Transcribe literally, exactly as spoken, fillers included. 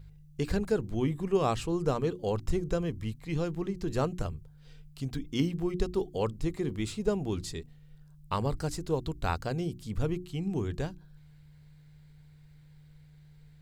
এখানকার বইগুলো আসল দামের অর্ধেক দামে বিক্রি হয় বলেই তো জানতাম, কিন্তু এই বইটা তো অর্ধেকের বেশি দাম বলছে। আমার কাছে তো অত টাকা নেই, কিভাবে কিনবো এটা?